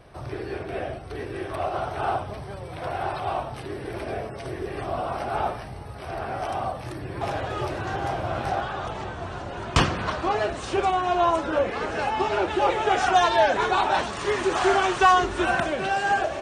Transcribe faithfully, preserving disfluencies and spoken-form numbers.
Trzymamy lądy! Podnieślamy! Wszyscy nam